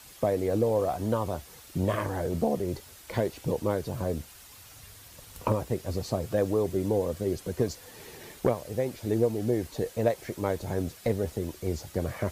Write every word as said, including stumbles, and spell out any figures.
Bailey Allura, another narrow-bodied coach-built motorhome. And I think, as I say, there will be more of these because, well, eventually when we move to electric motorhomes, everything is going to have